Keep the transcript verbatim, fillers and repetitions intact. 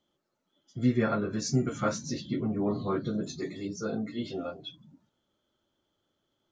Wie wir alle wissen, befasst sich die Union heute mit der Krise in Griechenland.